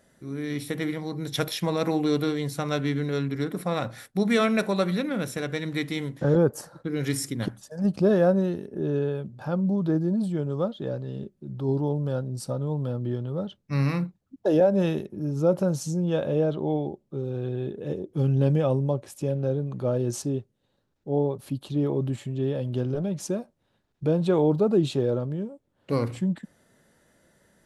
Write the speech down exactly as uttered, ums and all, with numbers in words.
E, İşte ne bileyim burada çatışmaları oluyordu, insanlar birbirini öldürüyordu falan. Bu bir örnek olabilir mi mesela benim dediğim Evet. türün riskine? Kesinlikle yani e, hem bu dediğiniz yönü var yani doğru olmayan, insani olmayan bir yönü var. Hı hı. Yani zaten sizin ya eğer o e, e, önlemi almak isteyenlerin gayesi o fikri, o düşünceyi engellemekse bence orada da işe yaramıyor. Doğru. Çünkü